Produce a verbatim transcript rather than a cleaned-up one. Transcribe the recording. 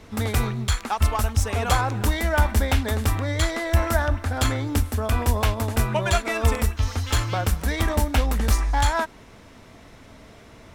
Me, that's what I'm saying. About where I've been and where I'm coming from. But me not guilty. But they don't know just how.